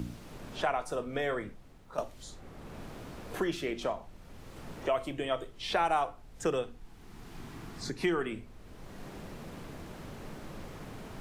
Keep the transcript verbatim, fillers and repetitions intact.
Shout out to the married couples. Appreciate y'all. Y'all keep doing y'all thing. Shout out to the security